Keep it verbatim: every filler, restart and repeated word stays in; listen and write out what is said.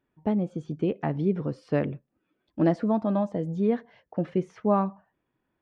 Pas nécessité à vivre seul. On a souvent tendance à se dire qu'on fait soit